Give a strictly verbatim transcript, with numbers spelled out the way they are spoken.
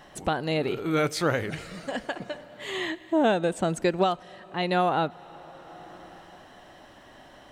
Spontaneity. That's right. Oh, that sounds good. Well, I know... Uh,